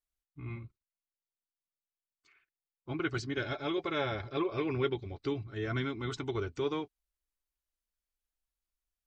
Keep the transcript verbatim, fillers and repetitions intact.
Mm. Hombre, pues mira, a- algo para algo, algo nuevo como tú. Eh, a mí me me gusta un poco de todo.